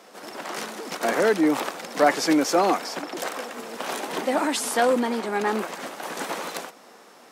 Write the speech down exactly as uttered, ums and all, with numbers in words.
I heard you practicing the songs. There are so many to remember.